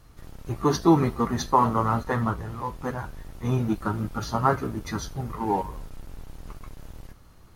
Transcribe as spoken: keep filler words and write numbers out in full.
I costumi corrispondono al tema dell'opera e indicano il personaggio di ciascun ruolo.